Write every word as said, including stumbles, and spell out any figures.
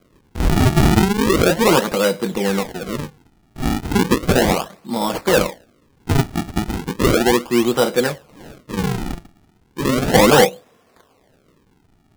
プロの方がやってると思いますけどね。ほら、回してよ。それで空封されてね。あの、